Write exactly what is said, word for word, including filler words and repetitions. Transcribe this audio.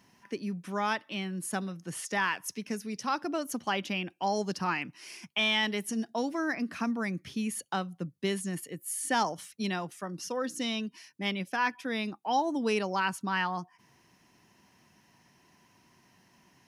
that you brought in some of the stats, because we talk about supply chain all the time, and it's an over encumbering piece of the business itself, you know, from sourcing, manufacturing, all the way to last mile.